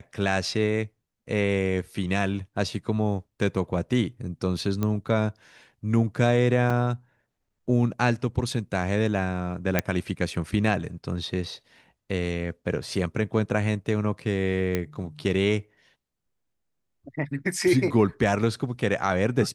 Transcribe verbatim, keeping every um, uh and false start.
clase eh, final, así como te tocó a ti. Entonces nunca, nunca era un alto porcentaje de la, de la calificación final. Entonces, eh, pero siempre encuentra gente uno que como quiere Sí, golpearlos, como quiere, a ver,